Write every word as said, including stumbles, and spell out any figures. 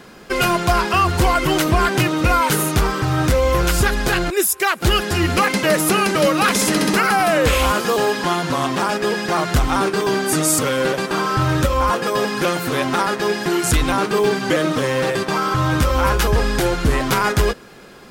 Non pas encore nous pas de place. Chaque tête niska prend qui note descend dans la chimée. Allô maman, allô papa, allô petite sœur. Allô grand frère, allô cousine, allô belle-mère. Allô papa, allô